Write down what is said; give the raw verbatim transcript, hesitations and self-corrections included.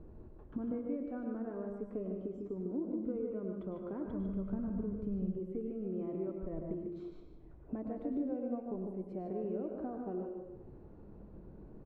Mondo idhi e taon mar Awasi ka in Kisumu, ibiro idho mtoka to mtokano biro ting'i gi siling mia ariyo prabich. Matatu biro ringo kuom seche ariyo ka okalo